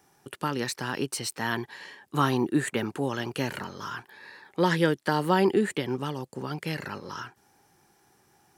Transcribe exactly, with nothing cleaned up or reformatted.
paljastaa itsestään vain yhden puolen kerrallaan, lahjoittaa vain yhden valokuvan kerrallaan.